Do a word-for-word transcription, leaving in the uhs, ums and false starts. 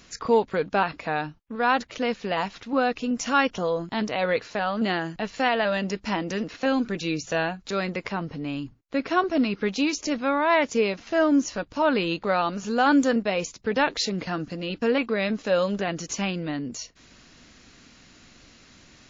corporate backer. Radcliffe left Working Title, and Eric Fellner, a fellow independent film producer, joined the company. The company produced a variety of films for Polygram's London-based production company Polygram Filmed Entertainment.